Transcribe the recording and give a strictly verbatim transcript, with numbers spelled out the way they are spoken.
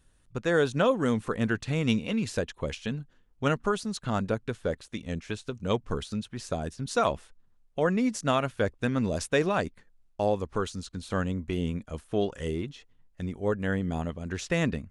But there is no room for entertaining any such question when a person's conduct affects the interest of no persons besides himself, or needs not affect them unless they like, all the persons concerning being of full age and the ordinary amount of understanding.